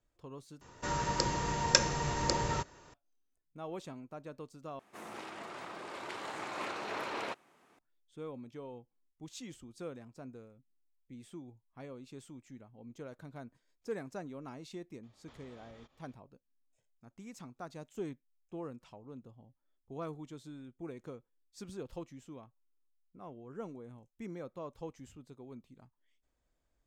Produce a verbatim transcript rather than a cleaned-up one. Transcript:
托罗斯。那我想大家都知道，所以我们就不细数这两站的比数，还有一些数据了，我们就来看看这两站有哪一些点是可以来探讨的。那第一场大家最多人讨论的吼，不外乎就是布雷克是不是有偷局数啊？那我认为吼，并没有到偷局数这个问题啦。